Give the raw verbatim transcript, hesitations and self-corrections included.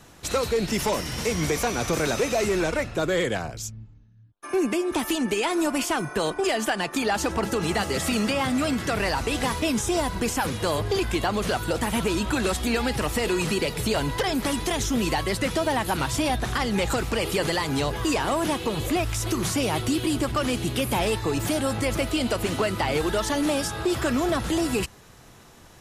Stock en Tifón, en Bezana, Torrelavega y en la Recta de Eras. Venta fin de año Besauto. Ya están aquí las oportunidades fin de año en Torrelavega, en SEAT Besauto. Liquidamos la flota de vehículos kilómetro cero y dirección. treinta y tres unidades de toda la gama SEAT al mejor precio del año. Y ahora con Flex, tu SEAT híbrido con etiqueta Eco y Cero desde ciento cincuenta euros al mes y con una Play